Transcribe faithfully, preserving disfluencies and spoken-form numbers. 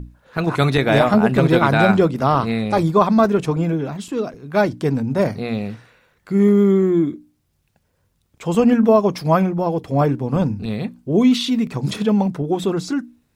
한국 경제가요? 네, 한국 안정적이다. 경제가 안정적이다. 예. 딱 이거 한마디로 정의를 할 수가 있겠는데 예. 그 조선일보하고 중앙일보하고 동아일보는 예. 오이시디 경제전망 보고서를 쓸